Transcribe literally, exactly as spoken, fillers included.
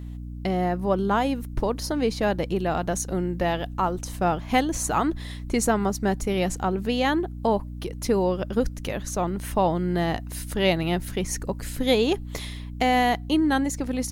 eh, vår livepodd som vi körde i lördags under Allt för hälsan tillsammans med Therese Alvén och Tor Rutgersson från eh, föreningen Frisk och Fri. Eh, innan ni ska få lyssna